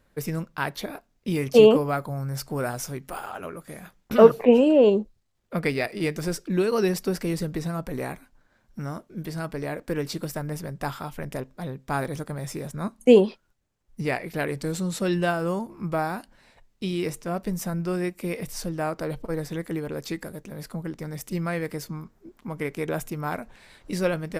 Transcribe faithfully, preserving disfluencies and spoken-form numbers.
Pues tiene un hacha y el chico ¿Eh? va con un escudazo y pa, lo bloquea. Ok. Ok, ya. Y entonces, luego de esto es que ellos empiezan a pelear, ¿no? Empiezan a pelear, pero el chico está en desventaja frente al, al padre, es lo que me decías, ¿no? Sí. Ya, y claro. Entonces un soldado va y estaba pensando de que este soldado tal vez podría ser el que libera a la chica, que tal vez como que le tiene una estima y ve que es un, como que le quiere lastimar y solamente